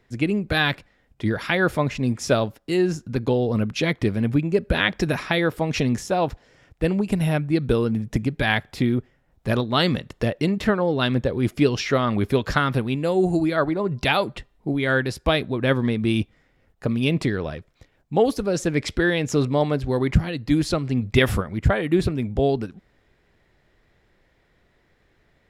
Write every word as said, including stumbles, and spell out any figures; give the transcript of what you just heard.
Getting back to your higher functioning self is the goal and objective. And if we can get back to the higher functioning self, then we can have the ability to get back to that alignment, that internal alignment that we feel strong, we feel confident, we know who we are, we don't doubt who we are despite whatever may be coming into your life. Most of us have experienced those moments where we try to do something different. We try to do something bold that